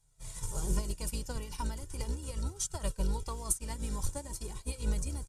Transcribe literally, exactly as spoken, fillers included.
وذلك في إطار الحملات الأمنية المشتركة المتواصلة بمختلف أحياء مدينة